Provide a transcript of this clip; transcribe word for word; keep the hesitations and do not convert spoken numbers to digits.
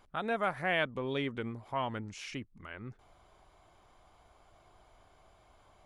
I never had believed in harming sheep, man.